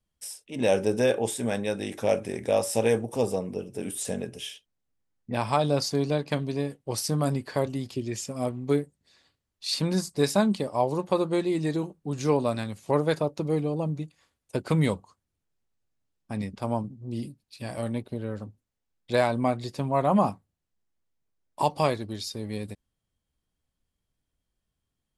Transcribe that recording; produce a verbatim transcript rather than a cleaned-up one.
İleride de Osimhen ya da Icardi Galatasaray'a bu kazandırdı üç senedir. Ya hala söylerken bile Osimhen Icardi ikilisi abi bu şimdi desem ki Avrupa'da böyle ileri ucu olan hani forvet hattı böyle olan bir takım yok. Hani tamam bir yani örnek veriyorum. Real Madrid'in var ama apayrı bir seviyede.